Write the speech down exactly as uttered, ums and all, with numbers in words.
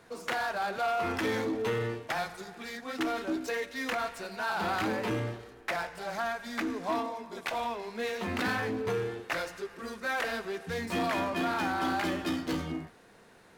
That I love you, have to plead with her to take you out tonight. Got to have you home before midnight, just to prove that everything's alright.